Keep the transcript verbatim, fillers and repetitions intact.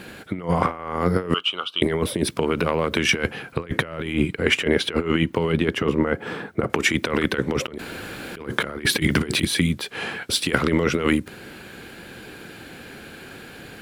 No a väčšina z tých nemocníc povedala, že lekári ešte nesťahujú výpovede, čo sme napočítali, tak možno lekári z tých dvetisíc stiahli možno výpovede.